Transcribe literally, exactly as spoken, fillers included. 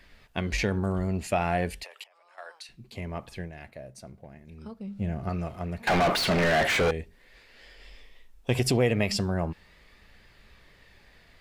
I'm sure Maroon five to Kevin Hart came up through N A C A at some point. And, okay. You know, on the on the come ups when you're actually like, it's a way to make some real.